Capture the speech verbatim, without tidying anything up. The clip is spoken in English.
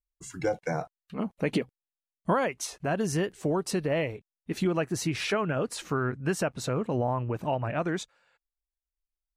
forget that. Oh, thank you. All right. That is it for today. If you would like to see show notes for this episode, along with all my others,